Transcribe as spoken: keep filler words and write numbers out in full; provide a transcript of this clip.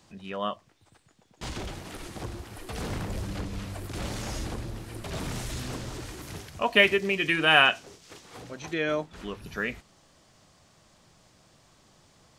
And heal up. Okay, didn't mean to do that. What'd you do? Blew up the tree.